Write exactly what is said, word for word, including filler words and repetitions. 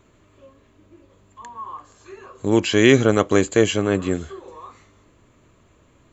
лучшие игры на плейстейшен один